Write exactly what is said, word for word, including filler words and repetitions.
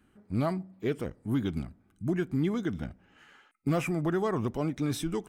Нам это выгодно. Будет невыгодно. Нашему боливару дополнительный седок